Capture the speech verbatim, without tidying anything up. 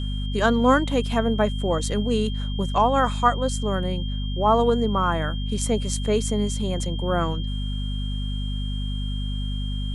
The unlearned take heaven by force, and we, with all our heartless learning, wallow in the mire. He sank his face in his hands and groaned.